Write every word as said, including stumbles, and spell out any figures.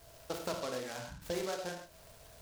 सस्ता पड़ेगा। सही बात है।